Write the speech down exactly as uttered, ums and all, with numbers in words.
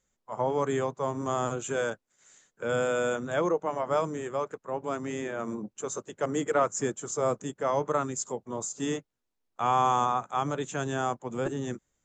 hovorí o tom, že Európa má veľmi veľké problémy, čo sa týka migrácie, čo sa týka obrany schopností a Američania pod vedením